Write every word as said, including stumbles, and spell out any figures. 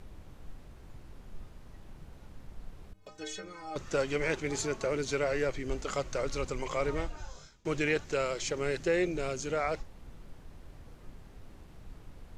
دشنت جمعية مينيسين التعاون الزراعية في منطقة عزرة المقارمة مديرية الشماليتين زراعة